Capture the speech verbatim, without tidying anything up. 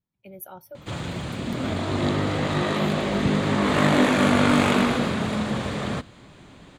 It is also common